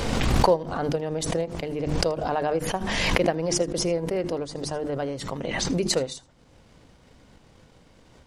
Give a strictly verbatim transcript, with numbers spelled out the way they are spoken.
con Antonio Mestre, el director, a la cabeza, que también es el presidente de todos los empresarios del Valle de Escombreras. Dicho eso,